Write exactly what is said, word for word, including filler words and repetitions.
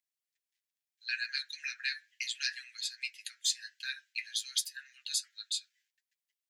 L'arameu com l'hebreu és una llengua semítica occidental i les dues tenen molta semblança.